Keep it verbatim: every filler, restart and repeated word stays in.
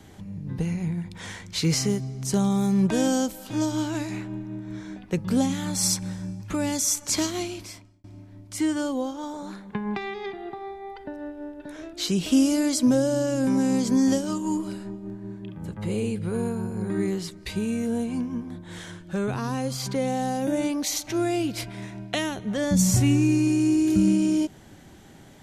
Bear, she sits on the floor, the glass pressed tight to the wall. She hears murmurs low, the paper is peeling, her eyes staring straight at the sea.